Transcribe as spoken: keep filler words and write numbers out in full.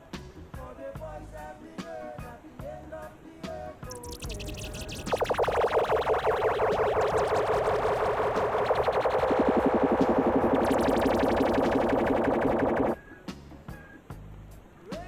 For the voice that we heard at the end of the earth, oh